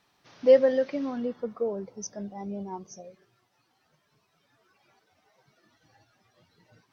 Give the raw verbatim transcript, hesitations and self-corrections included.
"They were looking only for gold," his companion answered.